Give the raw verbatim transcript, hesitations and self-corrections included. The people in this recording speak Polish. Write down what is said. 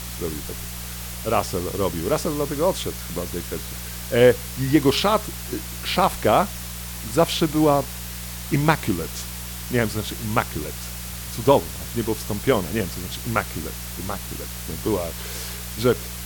Robił taki. Russell robił. Russell dlatego odszedł chyba z tej kwestii. E, jego szat, szafka zawsze była immaculate. Nie wiem, co znaczy immaculate. Cudowna, w niebo wstąpiona. Nie wiem, co znaczy immaculate. Immaculate. Była, że